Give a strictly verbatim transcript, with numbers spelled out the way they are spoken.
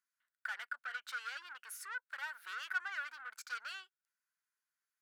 கணக்கு பரீட்சைய இன்னைக்கு சூப்பரா வேகமா எழுதி முடிச்சிட்டேனே.